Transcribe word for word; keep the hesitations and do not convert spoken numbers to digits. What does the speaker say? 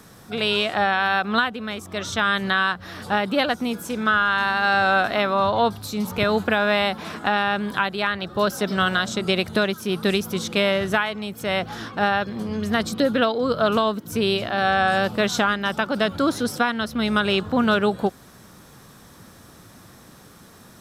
mladima iz Kršana, djelatnicima evo, općinske uprave, Arijani posebno, našoj direktorici turističke zajednice. Znači tu je bilo lovci Kršana, tako da tu su stvarno smo imali puno ruku.